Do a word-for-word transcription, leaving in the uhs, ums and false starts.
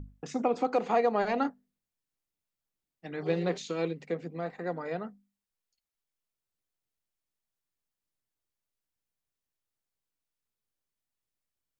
بس انت بتفكر في حاجه معينه؟ يعني بما انك السؤال، انت كان في دماغك حاجه معينه؟